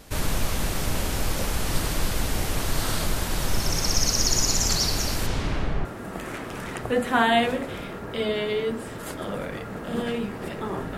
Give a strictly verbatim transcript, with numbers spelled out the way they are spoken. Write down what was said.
The time is alright. Uh,